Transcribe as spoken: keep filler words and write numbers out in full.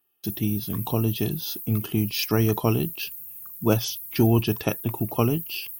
Universities and colleges include Strayer College, West Georgia Technical College,